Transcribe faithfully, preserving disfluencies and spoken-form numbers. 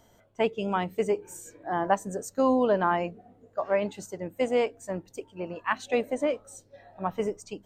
taking my physics uh, lessons at school, and I got very interested in physics and particularly astrophysics. And my physics teacher